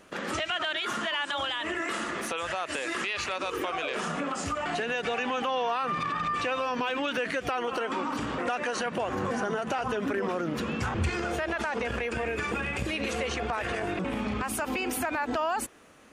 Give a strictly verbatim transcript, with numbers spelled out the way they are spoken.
Eva Doris de la nouă an. Sănătate, mie și la toată familia. Ce ne dorim în nouă an? Ceva mai mult decât anul trecut, dacă se pot. Sănătate în primul rând. Sănătate în primul rând, liniște și pace. A să fim sănătoși.